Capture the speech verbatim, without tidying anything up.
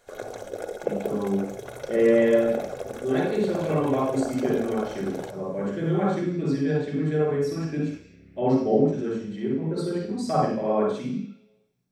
Então, é, não é que a gente está falando uma conseguir escrever um artigo. Ela pode escrever um artigo, inclusive artigos geralmente são escritos aos montes hoje em dia por pessoas que não sabem falar latim